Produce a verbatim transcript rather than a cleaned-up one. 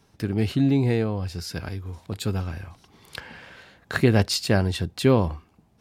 들으며 힐링해요 하셨어요. 아이고 어쩌다가요. 크게 다치지 않으셨죠?